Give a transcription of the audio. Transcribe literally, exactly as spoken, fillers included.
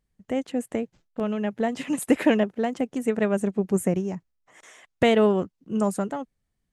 techo, esté con una plancha, no esté con una plancha, aquí siempre va a ser pupusería. Pero no son tan